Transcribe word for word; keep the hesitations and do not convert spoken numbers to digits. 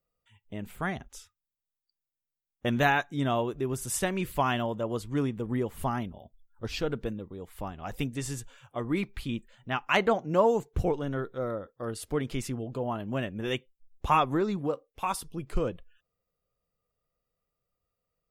in France. And that, you know, it was the semifinal that was really the real final, or should have been the real final. I think this is a repeat. Now, I don't know if Portland or, or, or Sporting K C will go on and win it. They po- really will, possibly could.